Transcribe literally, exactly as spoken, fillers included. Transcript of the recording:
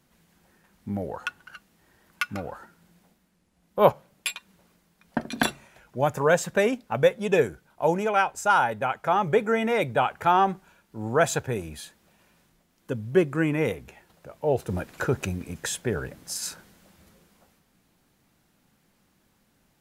More. More. Oh! Want the recipe? I bet you do. O'Neill Outside dot com, Big Green Egg dot com, recipes. The Big Green Egg, the ultimate cooking experience.